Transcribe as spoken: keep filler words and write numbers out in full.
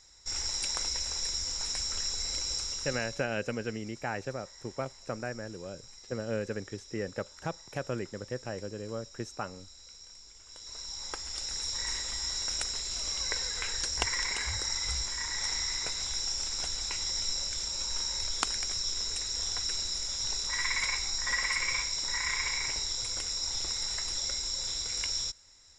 ใช่ไหมจะจะมันจะมีนิกายใช่แบบถูกว่าจำได้ไหมหรือว่าใช่ไหมเออจะเป็นคริสเตียนกับถ้าแคทอลิกในประเทศไทยเขาจะเรียกว่าคริสตัง